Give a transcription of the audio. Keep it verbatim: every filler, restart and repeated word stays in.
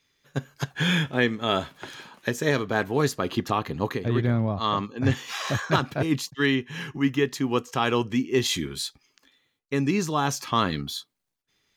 I'm uh I say I have a bad voice, but I keep talking. Okay, here we go. Well. Um, and then on page three, we get to what's titled The Issues. In these last times,